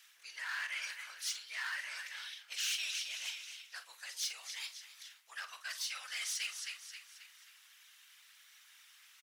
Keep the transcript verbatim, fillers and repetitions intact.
guidare, consigliare e scegliere la vocazione, una vocazione senza